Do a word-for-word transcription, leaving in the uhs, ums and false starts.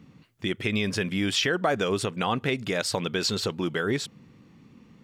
The opinions and views shared by those of non-paid guests on the Business of Blueberries